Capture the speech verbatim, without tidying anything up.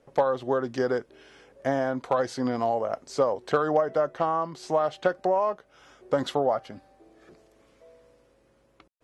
as far as where to get it and pricing and all that. So terrywhite dot com slash tech blog. Thanks for watching.